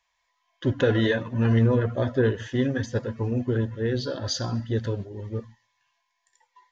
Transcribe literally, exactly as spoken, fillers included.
Tuttavia, una minore parte del film è stata comunque ripresa a San Pietroburgo.